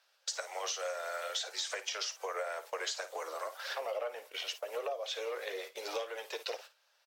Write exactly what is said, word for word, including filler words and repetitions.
Estamos uh, satisfechos por, uh, por este acuerdo, ¿no? Una gran empresa española va a ser eh, indudablemente Tro.